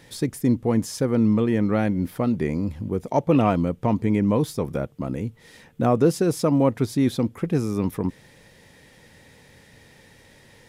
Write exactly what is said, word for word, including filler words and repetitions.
sixteen point seven million rand in funding, with Oppenheimer pumping in most of that money. Now, this has somewhat received some criticism from